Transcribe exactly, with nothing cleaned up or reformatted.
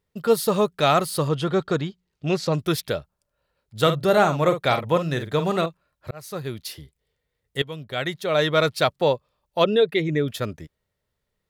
ଙ୍କ ସହ କାର୍ ସହଯୋଗ କରି ମୁଁ ସନ୍ତୁଷ୍ଟ, ଯଦ୍ୱାରା ଆମର କାର୍ବନ ନିର୍ଗମନ ହ୍ରାସ ହେଉଛି ଏବଂ ଗାଡ଼ି ଚଳାଇବାର ଚାପ ଅନ୍ୟ କେହି ନେଉଛନ୍ତି।